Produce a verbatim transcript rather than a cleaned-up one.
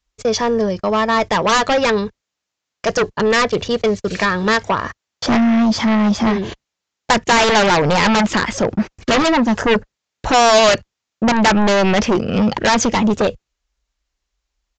เซชันเลยก็ว่าได้แต่ว่าก็ยังกระจุกอำนาจอยู่ที่เป็นศูนย์กลางมากกว่าใช่ใช่ใช่ปัจจัยเหล่าๆนี้มันสะสมแล้วที่สำคัญคือพอมันดำเนินมาถึงรัชกาลที่เจ็ด